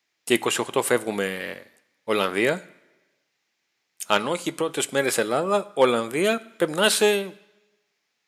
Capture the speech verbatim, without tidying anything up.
και είκοσι οκτώ φεύγουμε Ολλανδία. Αν όχι, οι πρώτες μέρες Ελλάδα, Ολλανδία, πρέπει να είσαι